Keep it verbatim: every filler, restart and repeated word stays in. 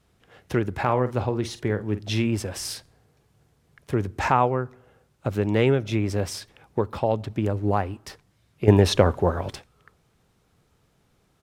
through the power of the Holy Spirit with Jesus. Through the power of the name of Jesus, we're called to be a light in this dark world.